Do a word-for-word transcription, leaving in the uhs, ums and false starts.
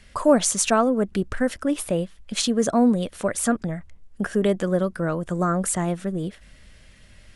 Of course, Estrella would be perfectly safe if she was only at Fort Sumter, concluded the little girl with a long sigh of relief.